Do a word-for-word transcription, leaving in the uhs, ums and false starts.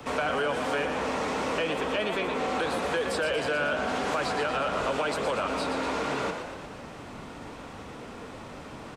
Battery off of it, anything, anything that's, that uh, is a, basically a, a waste product.